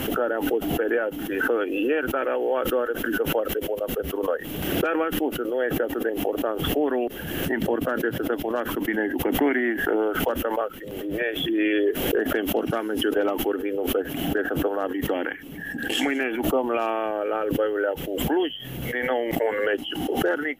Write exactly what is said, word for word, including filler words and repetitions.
care am fost speriați ieri, dar au o, o repriză foarte bună pentru noi. Dar v-am spus, nu este atât de important scorul, important este să cunoască bine jucătorii, să scoată maxim din ei și este important meciul de la Corvinu pe, pe săptămâna viitoare. Mâine jucăm la, la Alba Iulia cu Cluj, din nou un meci puternic,